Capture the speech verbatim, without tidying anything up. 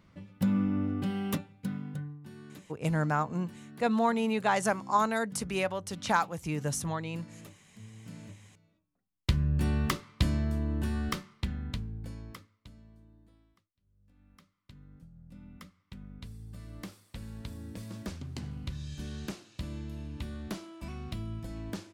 Intermountain. Good morning, you guys. I'm honored to be able to chat with you this morning.